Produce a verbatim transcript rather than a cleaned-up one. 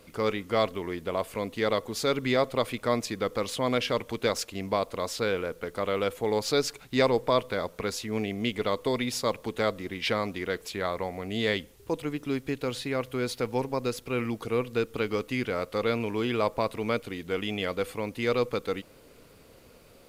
aplicării gardului de la frontiera cu Serbia, traficanții de persoane și-ar putea schimba traseele pe care le folosesc, iar o parte a presiunii migratorii s-ar putea dirija în direcția României. Potrivit lui Peter Siartu, este vorba despre lucrări de pregătire a terenului la patru metri de linia de frontieră pe teritoriul